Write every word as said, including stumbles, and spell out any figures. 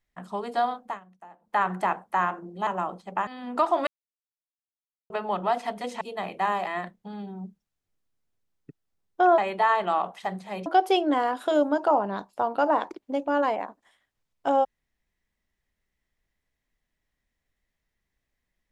เขาก็จะต้องตามตามตามจับตามล่าเราใช่ปะอืมก็คงไม่ไปหมดว่าฉันจะใช้ที่ไหนได้อะอืมใช้เออได้เหรอฉันใช้ก็จริงนะคือเมื่อก่อนอะตองก็แบบเรียกว่าอะไรอะ